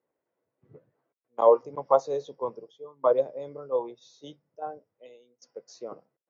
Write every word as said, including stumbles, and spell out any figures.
En la última fase de su construcción, varias hembras lo visitan e inspeccionan.